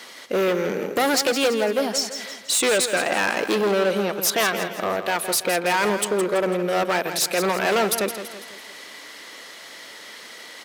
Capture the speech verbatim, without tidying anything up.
Øhm, derfor skal de involveres. Syersker er ikke noget, der hænger på træerne, og derfor skal jeg værne utrolig godt af mine medarbejdere. Det skal man under alle omstændigheder.